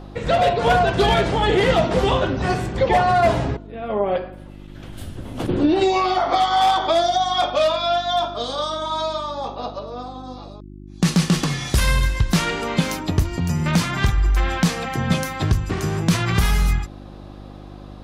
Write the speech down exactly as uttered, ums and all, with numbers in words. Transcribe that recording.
It's coming, come on, the door is right here, come on! Just come on! Yeah, alright.